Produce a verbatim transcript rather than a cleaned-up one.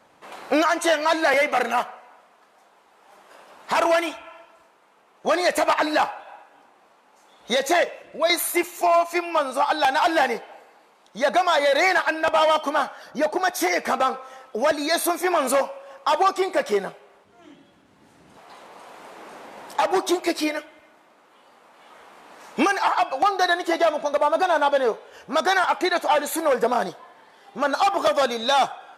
in an ce in Allah yayi barna har wani wani ya taba Allah ya ce wai siffofin manzo Allah na Allah ne, ya gama ya rena annabawa kuma ya kuma ce kaman waliyai sun fi manzo. Abokinka kenan, abokinka kenan. Man wanda da nake ga muku ba magana na bane, magana aqidatu ahli sunna wal jamaa ne. Man abghadha lillah